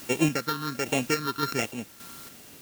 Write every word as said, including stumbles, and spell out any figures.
un dato muy importante en lo que se hace.